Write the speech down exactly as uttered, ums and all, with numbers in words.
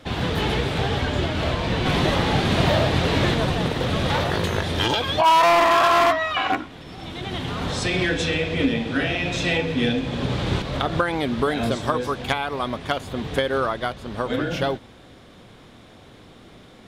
Senior champion and grand champion. I bring and bring some Hereford cattle. I'm a custom fitter. I got some Hereford show